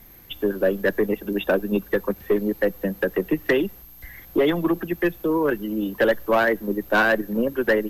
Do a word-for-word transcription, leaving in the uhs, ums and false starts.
da independência dos Estados Unidos, que aconteceu em mil setecentos e setenta e seis, e aí um grupo de pessoas, de intelectuais, militares, membros da elite